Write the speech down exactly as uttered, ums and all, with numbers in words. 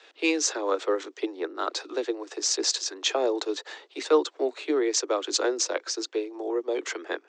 He is, however, of opinion that, living with his sisters in childhood, he felt more curious about his own sex as being more remote from him.